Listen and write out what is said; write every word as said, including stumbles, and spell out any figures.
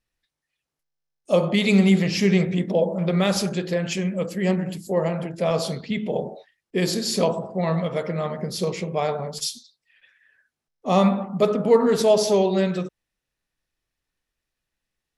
of beating and even shooting people, and the massive detention of three hundred to four hundred thousand people is itself a form of economic and social violence. Um, but the border is also a land of